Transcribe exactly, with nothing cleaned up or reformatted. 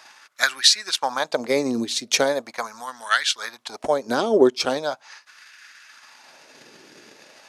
As we see this momentum gaining, we see China becoming more and more isolated to the point now where China